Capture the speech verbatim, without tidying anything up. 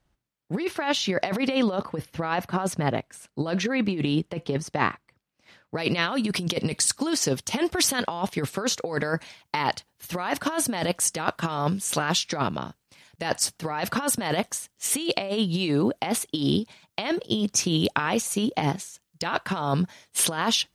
Refresh your everyday look with Thrive Causemetics, luxury beauty that gives back. Right now, you can get an exclusive ten percent off your first order at thrivecausemetics.com slash drama. That's Thrive Causemetics, C A U S E M E T I C S dot com slash